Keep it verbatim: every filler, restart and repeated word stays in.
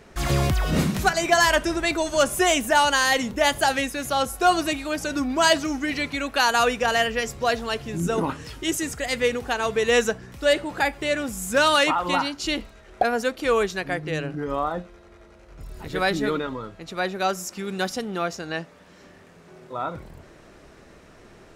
Fala aí galera, tudo bem com vocês? É o na área e dessa vez, pessoal, estamos aqui começando mais um vídeo aqui no canal. E galera, já explode um likezão Nossa. E se inscreve aí no canal, beleza? Tô aí com o carteirozão aí, Fala. Porque a gente vai fazer o que hoje na carteira? Nossa. A gente, vai meu, né, mano? A gente vai jogar os skills, nossa, nossa, né? Claro.